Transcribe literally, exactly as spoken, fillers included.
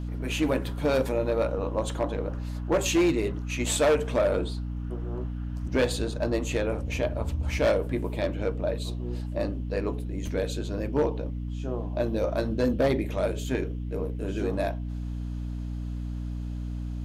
but she went to Perth and I never lost contact with her. What she did, she sewed clothes, mm-hmm. dresses, and then she had a, sh- a show. People came to her place, mm-hmm. and they looked at these dresses and they bought them. Sure. And they were, and then baby clothes too. They were, they were sure. doing that.